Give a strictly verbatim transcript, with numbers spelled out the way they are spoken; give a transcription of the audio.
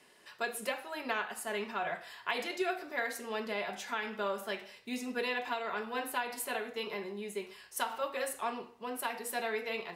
but it's definitely not a setting powder. I did do a comparison one day of trying both, like using banana powder on one side to set everything and then using soft focus on one side to set everything, and